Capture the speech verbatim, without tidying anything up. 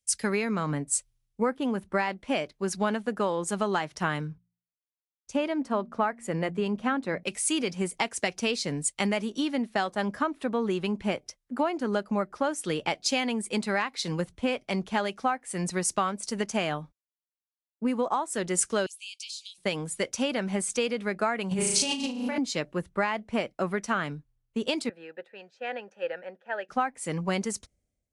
career moments, working with Brad Pitt was one of the goals of a lifetime. Tatum told Clarkson that the encounter exceeded his expectations and that he even felt uncomfortable leaving Pitt. Going to look more closely at Channing's interaction with Pitt and Kelly Clarkson's response to the tale. We will also disclose the additional things that Tatum has stated regarding his changing friendship with Brad Pitt over time. The interview between Channing Tatum and Kelly Clarkson went as planned.